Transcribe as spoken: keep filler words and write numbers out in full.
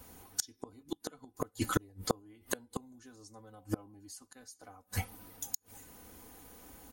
Při pohybu trhu proti klientovi tento může zaznamenat velmi vysoké ztráty.